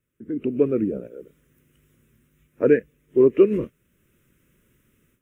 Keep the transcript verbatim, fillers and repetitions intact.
Bütün toplanır yani. Hani unuttun mu?